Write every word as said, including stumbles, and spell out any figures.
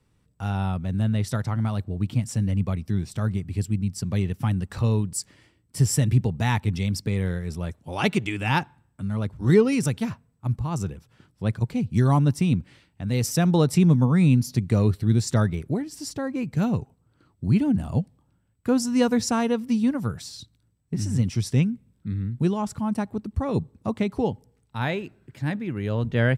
Um, and then they start talking about like, well, we can't send anybody through the Stargate because we need somebody to find the codes to send people back. And James Spader is like, well, I could do that. And they're like, really? He's like, yeah, I'm positive. Like, okay, you're on the team. And they assemble a team of Marines to go through the Stargate. Where does the Stargate go? We don't know. It goes to the other side of the universe. This mm-hmm. is interesting. Mm-hmm. We lost contact with the probe. Okay, cool. I can I be real, Derek?